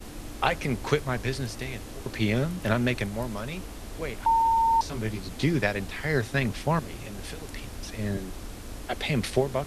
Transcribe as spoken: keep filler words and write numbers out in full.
I can quit my business day at four p m and I'm making more money? Wait, I somebody to do that entire thing for me in the Philippines, and I pay him four bucks